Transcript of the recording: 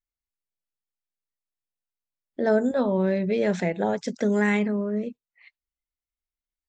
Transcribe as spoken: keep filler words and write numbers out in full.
Lớn rồi, bây giờ phải lo cho tương lai thôi.